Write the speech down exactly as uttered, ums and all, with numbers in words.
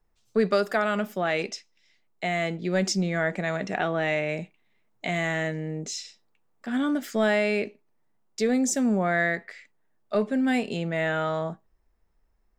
we both got on a flight, and you went to New York and I went to L A, and got on the flight, doing some work, opened my email,